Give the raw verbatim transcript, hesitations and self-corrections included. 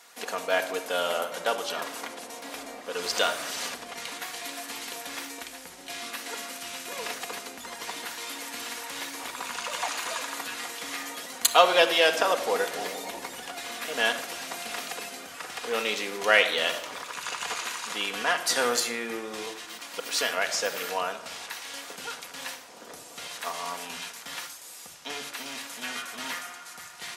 to come back with a, a double jump, but it was done. Oh, we got the uh, teleporter. Hey man, we don't need you right yet. The map tells you the percent, right? seventy-one. Um, mm, mm, mm, mm.